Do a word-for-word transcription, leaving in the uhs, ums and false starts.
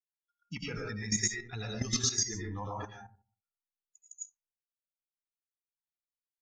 y pertenece a la diócesis de Menorca.